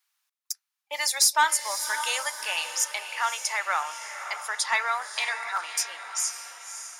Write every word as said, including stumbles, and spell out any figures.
It is responsible for Gaelic games in County Tyrone and for Tyrone inter-county teams.